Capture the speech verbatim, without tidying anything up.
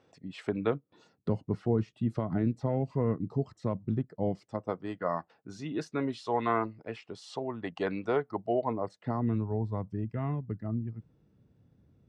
wie ich finde. Doch bevor ich tiefer eintauche, ein kurzer Blick auf Tata Vega. Sie ist nämlich so eine echte Soul-Legende. Geboren als Carmen Rosa Vega, begann ihre